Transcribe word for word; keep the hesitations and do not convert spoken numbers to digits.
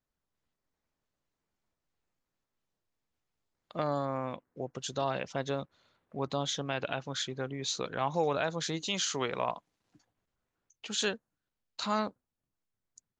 嗯，我不知道哎，反正我当时买的 iPhone 十一的绿色，然后我的 iPhone 十一进水了，就是它